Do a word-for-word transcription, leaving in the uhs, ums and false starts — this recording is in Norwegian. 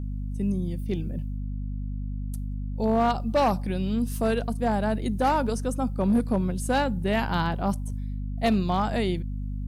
til nye filmer. Og bakgrunnen for at vi er her i dag og skal snakke om hukommelse, det er at Emma Øyvind